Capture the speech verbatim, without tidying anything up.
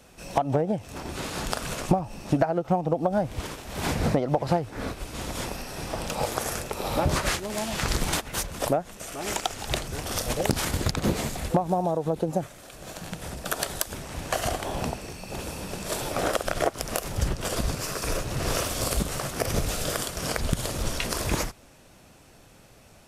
ăn với nhỉ mau đã lực không thằng đụng đó ngay này bọc say bác mau mau mau rụt vào chân xem